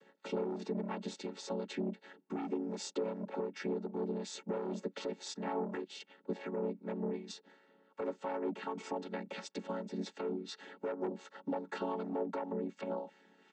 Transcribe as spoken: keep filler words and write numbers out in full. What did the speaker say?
Clothed in the majesty of solitude, breathing the stern poetry of the wilderness, rose the cliffs now rich with heroic memories, where the fiery Count Frontenac cast defiance at his foes, where Wolfe, Montcalm, and Montgomery fell.